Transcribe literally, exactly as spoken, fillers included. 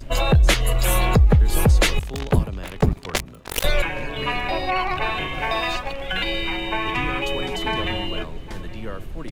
There's also a full automatic recording mode. The D R twenty-two W L and the D R forty